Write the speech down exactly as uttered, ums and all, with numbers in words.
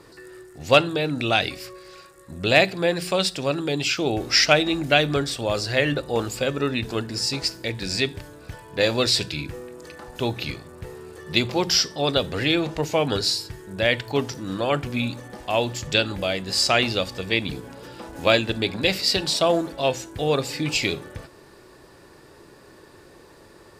One Man Life. Black Man first one-man show Shining Diamonds was held on February twenty-sixth at Zip Diversity, Tokyo. They put on a brave performance that could not be outdone by the size of the venue, while the magnificent sound of Our Future